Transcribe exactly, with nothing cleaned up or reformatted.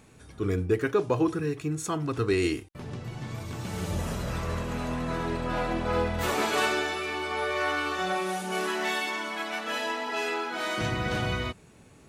තුනෙන් දෙකක බහුතරයකින් සම්මත වේ.